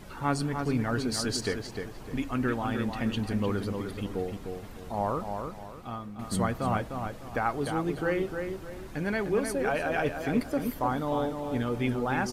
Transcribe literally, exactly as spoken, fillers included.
cosmically narcissistic the underlying intentions and motives of these people are. Um, so I thought that was really great. And then I will say, I, I think the final, you know, the last